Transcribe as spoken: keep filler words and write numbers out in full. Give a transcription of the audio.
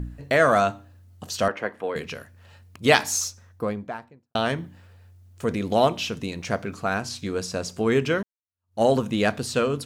era of Star Trek Voyager. Yes, going back in time for the launch of the Intrepid class U S S Voyager, all of the episodes